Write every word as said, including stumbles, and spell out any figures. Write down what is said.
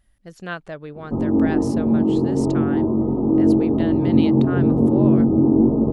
It's not that we want their breath so much this time, as we've done many a time before.